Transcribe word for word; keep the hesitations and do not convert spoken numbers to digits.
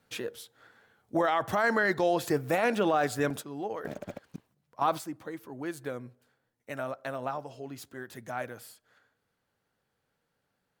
relationships, where our primary goal is to evangelize them to the Lord. Obviously, pray for wisdom and, uh, and allow the Holy Spirit to guide us.